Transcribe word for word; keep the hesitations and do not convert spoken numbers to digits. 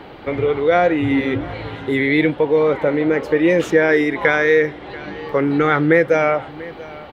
En otro lugar y, y vivir un poco esta misma experiencia, ir cada vez con nuevas metas.